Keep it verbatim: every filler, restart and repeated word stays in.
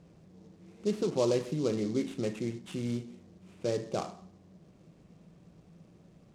please look for Lessie when you reach MacRitchie Viaduct